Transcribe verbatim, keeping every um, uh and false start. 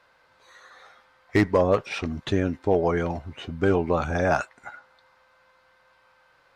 He bought some tin foil to build a hat.